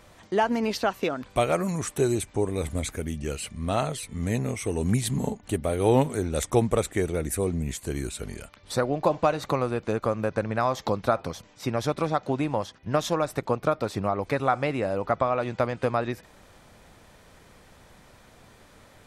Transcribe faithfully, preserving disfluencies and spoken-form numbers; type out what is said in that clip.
la Administración. ¿Pagaron ustedes por las mascarillas más, menos o lo mismo que pagó en las compras que realizó el Ministerio de Sanidad? Según compares con, los de, con determinados contratos. Si nosotros acudimos no solo a este contrato, sino a lo que es la media de lo que ha pagado el Ayuntamiento de Madrid,